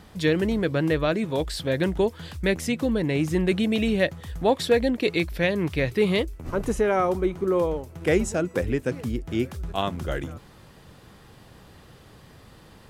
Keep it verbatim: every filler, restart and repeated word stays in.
Germany में बनने वाली वॉक्सवैगन को मेक्सिको में नई जिंदगी मिली है। वॉक्सवैगन के एक फैन कहते हैं, कई साल पहले तक ये एक आम गाड़ी